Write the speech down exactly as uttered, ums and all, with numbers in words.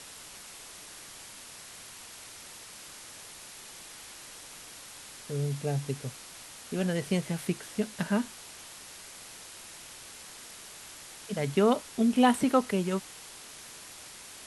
Es un clásico. Y bueno, de ciencia ficción. Ajá. Mira, yo, un clásico que yo